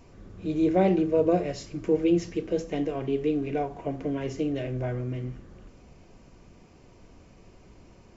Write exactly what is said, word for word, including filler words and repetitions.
he defined liveable as improving people's standard of living without compromising the environment